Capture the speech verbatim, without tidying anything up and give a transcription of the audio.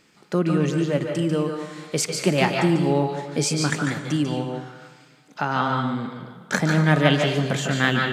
Torio es divertido, es creativo, es imaginativo, um, genera una realización personal